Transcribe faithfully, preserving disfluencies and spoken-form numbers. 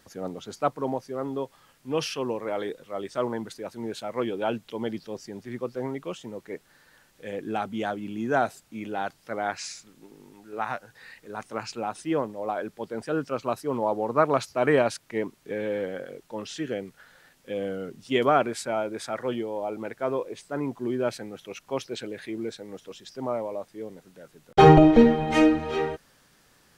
promocionando. Se está promocionando no solo reali realizar una investigación y desarrollo de alto mérito científico-técnico, sino que eh, la viabilidad y la, tras, la, la traslación o la, el potencial de traslación o abordar las tareas que eh, consiguen eh, llevar ese desarrollo al mercado están incluidas en nuestros costes elegibles, en nuestro sistema de evaluación, etcétera, etcétera.